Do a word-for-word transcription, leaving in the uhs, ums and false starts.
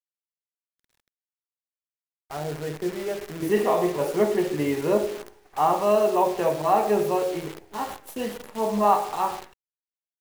Also ich bin mir jetzt nicht sicher, ob ich das wirklich lese, aber laut der Waage soll ich achtzig Komma acht